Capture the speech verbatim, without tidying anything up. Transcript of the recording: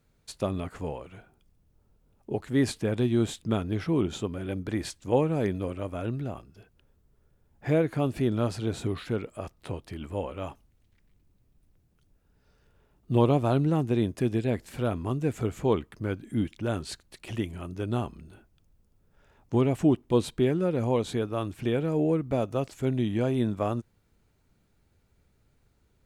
stanna kvar. Och visst är det just människor som är en bristvara i norra Värmland. Här kan finnas resurser att ta tillvara. Norra Värmland är inte direkt främmande för folk med utländskt klingande namn. Våra fotbollsspelare har sedan flera år bäddat för nya invandrare